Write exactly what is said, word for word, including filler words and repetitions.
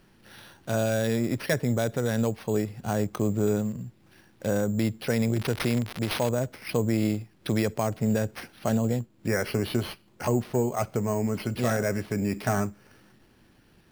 Uh, it's getting better, and hopefully I could um, uh, be training with the team before that, so be to be a part in that final game. Yeah, so it's just hopeful at the moment and trying yeah. everything you can.